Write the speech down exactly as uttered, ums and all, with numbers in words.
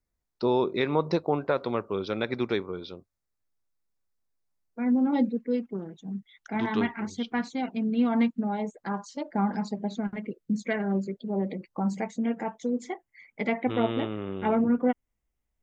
তো এর মধ্যে কোনটা তোমার প্রয়োজন, নাকি দুটোই প্রয়োজন? আমার মনে হয় দুটোই প্রয়োজন। কারণ দুটোই আমার প্রয়োজন। আশেপাশে এমনি অনেক নয়েজ আছে, কারণ আশেপাশে অনেক ইনস্ট্রা- যে কি বলে এটাকে কনস্ট্রাকশনের কাজ চলছে। এটা একটা প্রবলেম। হুম। আবার মনে করো